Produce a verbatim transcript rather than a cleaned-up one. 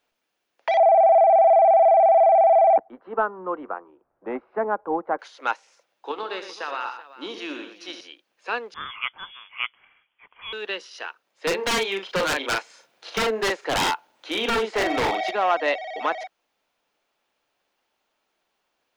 いちばん乗り場に列車が到着します。この列車はにじゅういちじさんじゅう列車仙台行きとなります。危険ですから黄色い線の内側でお待ち